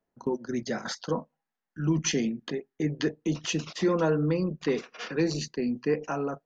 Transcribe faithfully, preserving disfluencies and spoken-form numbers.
grigiastro, lucente ed eccezionalmente resistente alla